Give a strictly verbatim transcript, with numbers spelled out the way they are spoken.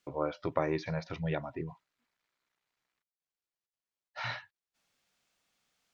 pues tu país en esto es muy llamativo.